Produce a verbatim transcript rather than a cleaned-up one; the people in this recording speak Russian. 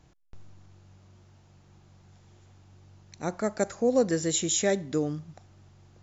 а как от холода защищать дом